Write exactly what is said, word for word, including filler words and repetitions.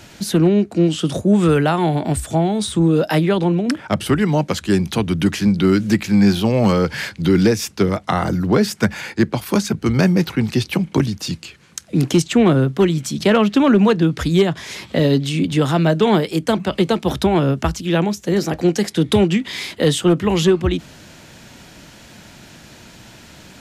selon qu'on se trouve là en, en France ou ailleurs dans le monde ? Absolument, parce qu'il y a une sorte de, déclin, de déclinaison euh, de l'Est à l'Ouest, et parfois ça peut même être une question politique. Une question euh, politique. Alors justement, le mois de prière euh, du, du Ramadan est, imp- est important, euh, particulièrement cette année, dans un contexte tendu euh, sur le plan géopolitique.